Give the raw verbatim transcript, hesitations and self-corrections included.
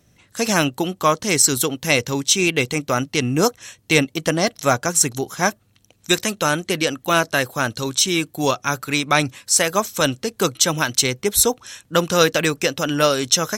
Khách hàng cũng có thể sử dụng thẻ thấu chi để thanh toán tiền nước, tiền Internet và các dịch vụ khác. Việc thanh toán tiền điện qua tài khoản thấu chi của Agribank sẽ góp phần tích cực trong hạn chế tiếp xúc, đồng thời tạo điều kiện thuận lợi cho khách